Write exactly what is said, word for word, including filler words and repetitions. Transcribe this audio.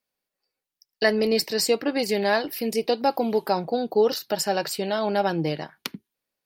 L'administració provisional fins i tot va convocar un concurs per seleccionar una bandera.